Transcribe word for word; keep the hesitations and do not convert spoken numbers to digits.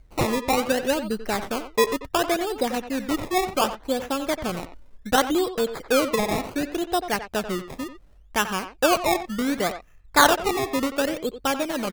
ସାନିଟାଇଜରର ବିକାଶ ଓ ଉତ୍ପାଦନ ଯାହାକି ବିଶ୍ୱ ସ୍ୱାସ୍ଥ୍ୟ ସଂଗଠନ ଡବ୍ଲ୍ୟୁ ଏଚ୍ ଓ ଦ୍ୱାରା ସ୍ୱୀକୃତ ପ୍ରାପ୍ତ ହୋଇଛି ତାହା ଓ ଏଫ୍ ଡି ର କାରଖାନା ଗୁଡ଼ିକରେ ଉତ୍ପାଦନ